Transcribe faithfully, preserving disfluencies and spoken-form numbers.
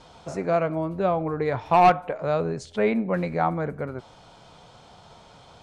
ராசிக்காரங்க வந்து அவங்களுடைய ஹார்ட் அதாவது ஸ்ட்ரெயின் பண்ணிக்காமல் இருக்கிறது.